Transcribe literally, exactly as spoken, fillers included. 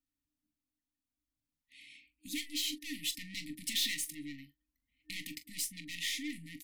Я не считаю, что много путешествовала. Этот пусть небольшой, но